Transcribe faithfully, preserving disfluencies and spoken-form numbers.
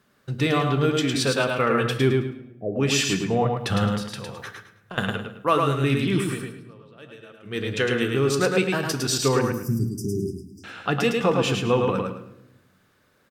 Dion DiMucci said after our interview, I wish we'd more time to talk. And rather than leave you feeling as I did after meeting Jerry Lee Lewis, let me add to the story. I did publish a blog,